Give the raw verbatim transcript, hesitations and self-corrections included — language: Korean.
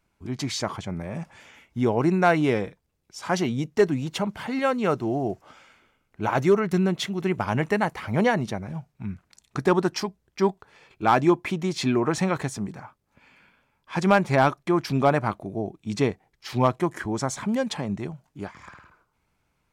일찍 시작하셨네. 이 어린 나이에 사실 이때도 이천팔 년이어도 라디오를 듣는 친구들이 많을 때는 당연히 아니잖아요. 음, 그때부터 쭉쭉 라디오 피디 진로를 생각했습니다. 하지만 대학교 중간에 바꾸고 이제 중학교 교사 삼 년 차인데요. 이야,